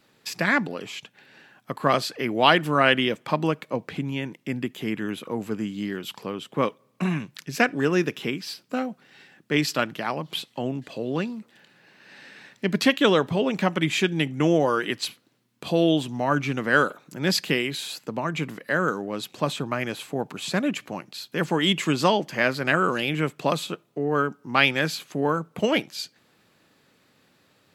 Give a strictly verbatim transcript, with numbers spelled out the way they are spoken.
established across a wide variety of public opinion indicators over the years, close quote. Is that really the case, though, based on Gallup's own polling? In particular, polling companies shouldn't ignore its poll's margin of error. In this case, the margin of error was plus or minus four percentage points. Therefore, each result has an error range of plus or minus four points.